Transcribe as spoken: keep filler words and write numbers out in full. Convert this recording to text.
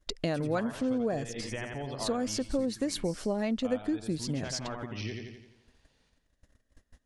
and one flew west. So I suppose this will fly into the cuckoo's nest.